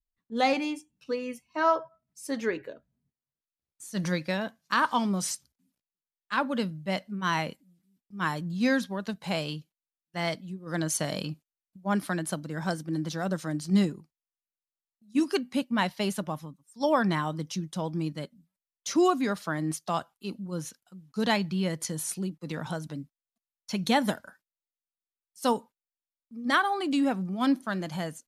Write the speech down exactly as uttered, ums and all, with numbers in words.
Ladies, please help Cedrica. Cedrica, I almost, I would have bet my my year's worth of pay that you were going to say one friend had slept with your husband and that your other friends knew. You could pick my face up off of the floor now that you told me that two of your friends thought it was a good idea to sleep with your husband together. So not only do you have one friend that has